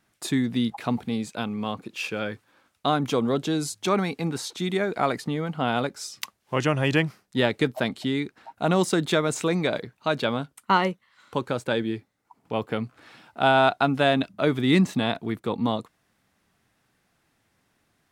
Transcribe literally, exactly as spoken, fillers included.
to the Companies and Markets Show. I'm John Rogers. Joining me in the studio, Alex Newman. Hi, Alex. Hi, John. How you doing? Yeah, good, thank you. And also Gemma Slingo. Hi, Gemma. Hi. Podcast debut. Welcome. Uh, and then over the internet, we've got Mark